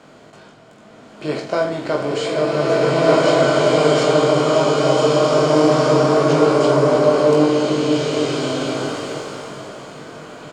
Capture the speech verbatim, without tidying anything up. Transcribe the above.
Piechtami kawał świata